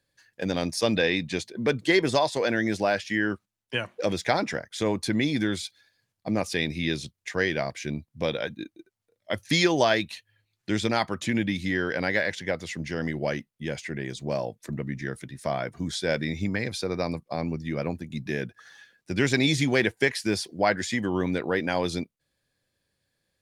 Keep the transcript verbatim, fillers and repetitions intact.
And then on Sunday, just, but Gabe is also entering his last year yeah. of his contract. So to me, there's, I'm not saying he is a trade option, but I, I feel like there's an opportunity here. And I got, actually got this from Jeremy White yesterday as well from W G R fifty-five, who said, and he may have said it on the, on with you, I don't think he did, that there's an easy way to fix this wide receiver room that right now isn't